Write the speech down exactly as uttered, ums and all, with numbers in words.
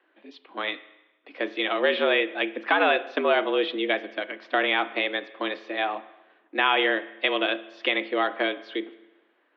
at this point? Because, you know, originally, like, it's kind of a similar evolution you guys have took, like starting out payments, point of sale. Now you're able to scan a Q R code, sweep